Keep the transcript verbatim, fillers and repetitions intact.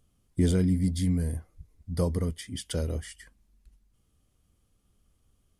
Jeżeli widzimy dobroć i szczerość,